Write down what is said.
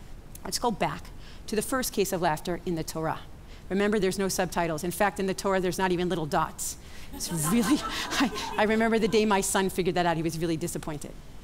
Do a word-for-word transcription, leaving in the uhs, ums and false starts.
Let's go back to the first case of laughter in the Torah. Remember, there's no subtitles. In fact, in the Torah, there's not even little dots. It's really, I, I remember the day my son figured that out. He was really disappointed.